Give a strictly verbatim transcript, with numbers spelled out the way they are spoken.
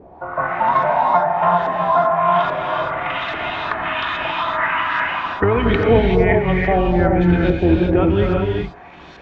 Early recording here on Mister Dudley.